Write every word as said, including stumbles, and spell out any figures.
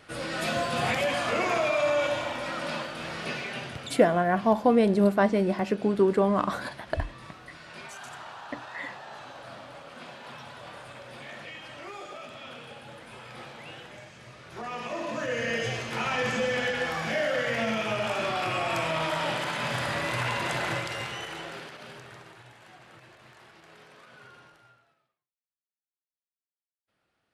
选了，然后后面你就会发现你还是孤独终老。